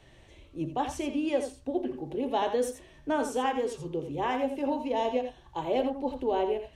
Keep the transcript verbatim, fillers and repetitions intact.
e parcerias público-privadas nas áreas rodoviária, ferroviária, aeroportuária,